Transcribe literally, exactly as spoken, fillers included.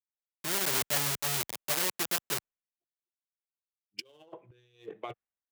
Yo de